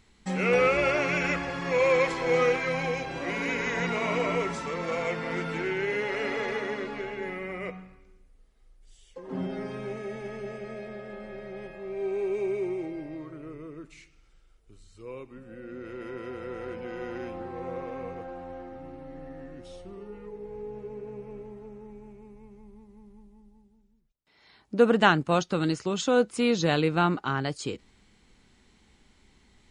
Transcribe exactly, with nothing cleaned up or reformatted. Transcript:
Dobar dan, poštovani slušaoci, želi vam Ana Ćir.